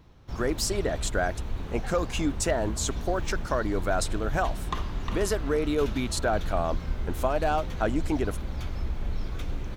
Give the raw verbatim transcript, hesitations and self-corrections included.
Grapeseed extract, and C O Q ten support your cardiovascular health. Visit radio beats dot com and find out how you can get a